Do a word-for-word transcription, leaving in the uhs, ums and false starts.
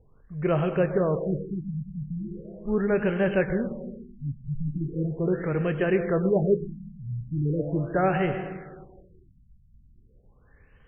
ग्राहकाच्या ऑफिसची पूर्ण करण्यासाठी कर्मचारी कमी आहेत, मला चिंता आहे.